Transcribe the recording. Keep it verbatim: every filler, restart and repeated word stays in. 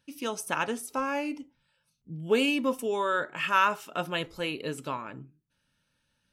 feel satisfied way before half of my plate is gone.